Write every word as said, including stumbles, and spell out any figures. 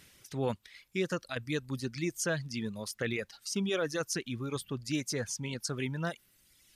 И этот обет будет длиться девяносто лет. В семье родятся и вырастут дети, сменятся времена